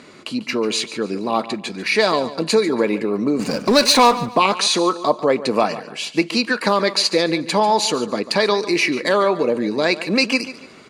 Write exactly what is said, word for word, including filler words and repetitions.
Keep drawers securely locked into their shell until you're ready to remove them. And let's talk box sort upright dividers. They keep your comics standing tall, sorted by title, issue, era, whatever you like, and make it